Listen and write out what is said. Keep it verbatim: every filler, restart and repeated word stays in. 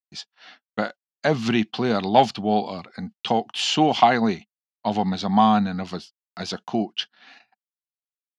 But every player loved Walter and talked so highly of him as a man and of his, as a coach.